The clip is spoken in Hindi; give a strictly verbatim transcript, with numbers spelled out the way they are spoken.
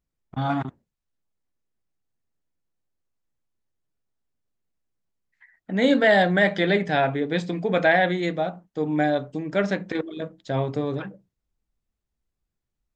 हाँ हाँ। नहीं, मैं मैं अकेला ही था अभी, बस तुमको बताया अभी ये बात, तो मैं तुम कर सकते हो मतलब चाहो तो अगर।